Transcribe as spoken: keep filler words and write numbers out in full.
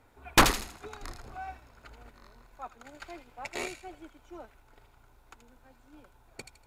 Папа, не выходи, папа, не выходи, ты чё? Не выходи.